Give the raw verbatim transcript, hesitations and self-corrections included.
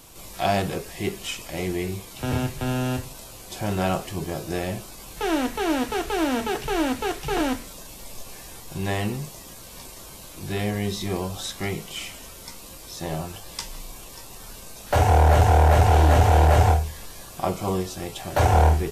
add a pitch A B, turn that up to about there, and then there is your screech sound. I'd probably say turn it up a bit